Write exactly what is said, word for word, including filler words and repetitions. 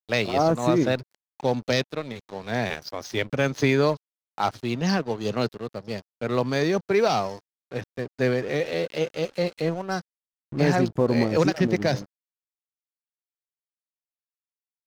ley. Ah, eso no sí. va a ser con Petro ni con eso. Siempre han sido afines al gobierno de turno también. Pero los medios privados, este, debe, eh, eh, eh, eh, es una, es, es una crítica.